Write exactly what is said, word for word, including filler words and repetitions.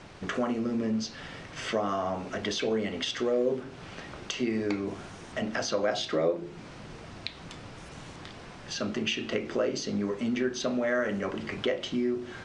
twenty lumens from a disorienting strobe to an S O S strobe. Something should take place and you were injured somewhere and nobody could get to you.